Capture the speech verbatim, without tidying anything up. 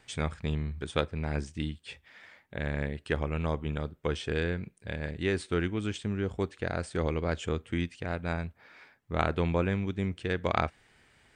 شناختیم به صورت نزدیک که حالا نابینا باشه، یه استوری گذاشتیم روی خودکست یا حالا بچه‌ها توییت کردن و دنبال این بودیم که با اف...